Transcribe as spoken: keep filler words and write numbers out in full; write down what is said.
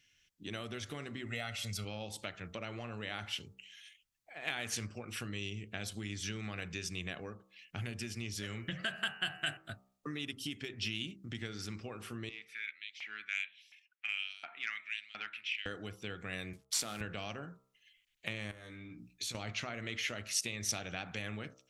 You know, there's going to be reactions of all spectrum, but I want a reaction. It's important for me as we Zoom on a Disney network, on a Disney Zoom, for me to keep it G, because it's important for me to make sure that, uh, you know, a grandmother can share it with their grandson or daughter. And so I try to make sure I stay inside of that bandwidth.